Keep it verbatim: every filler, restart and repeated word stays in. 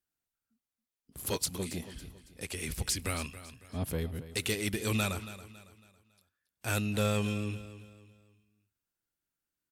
Fox Boogie, aka Foxy Brown, my favorite, aka the Il Nana, and um,